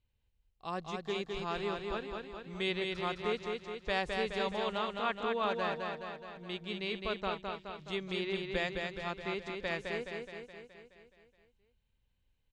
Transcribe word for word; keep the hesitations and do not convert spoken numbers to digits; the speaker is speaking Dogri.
अज्ज केईं थाह्रें उप्पर मेरे खाते च पैसे जमा होना घट्ट होआ दा ऐ। मिगी नेईं पता जे मेरे बैंक खाते च पैसे